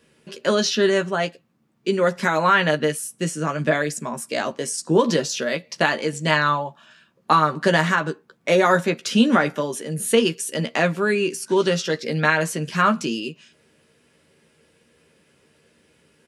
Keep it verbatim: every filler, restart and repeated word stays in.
Illustrative, like in North Carolina, this this is on a very small scale. This school district that is now um, going to have A R fifteen rifles in safes in every school district in Madison County.